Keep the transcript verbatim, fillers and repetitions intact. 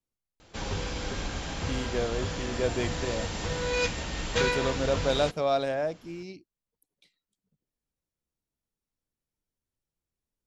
ठीक है भाई, ठीक है, देखते हैं। तो चलो, मेरा पहला सवाल है कि